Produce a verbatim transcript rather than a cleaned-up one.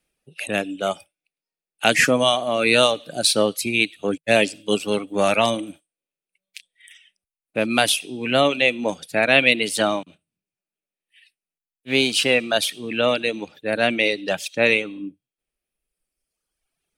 الله. از شما آیات، اساتید، حجج، بزرگواران و مسئولان محترم نظام، ویژه مسئولان محترم دفتر